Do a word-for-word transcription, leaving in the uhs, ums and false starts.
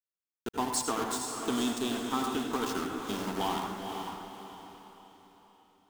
The pump starts to maintain a constant pressure in the line.